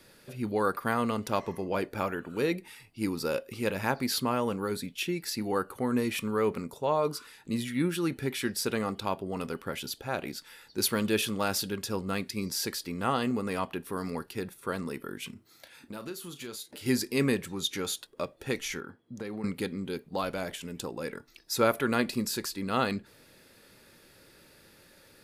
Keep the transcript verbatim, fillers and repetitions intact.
He wore a crown on top of a white powdered wig. He was a he had a happy smile and rosy cheeks. He wore a coronation robe and clogs, and he's usually pictured sitting on top of one of their precious patties. This rendition lasted until nineteen sixty-nine, when they opted for a more kid-friendly version. Now, this was just, his image was just a picture. They wouldn't get into live action until later. So after nineteen sixty-nine,